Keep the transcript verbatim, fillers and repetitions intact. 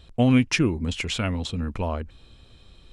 "Only two," Mister Samuelson replied.